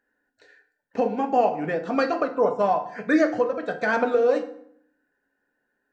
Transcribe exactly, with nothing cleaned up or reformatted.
ผมมาบอกอยู่เนี่ยทำไมต้องไปตรวจสอบเรียกคนแล้วไปจัดการมันเลย